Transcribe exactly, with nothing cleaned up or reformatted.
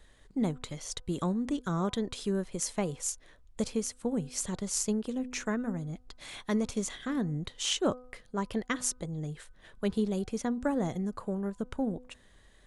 noticed beyond the ardent hue of his face that his voice had a singular tremor in it, and that his hand shook like an aspen leaf when he laid his umbrella in the corner of the porch.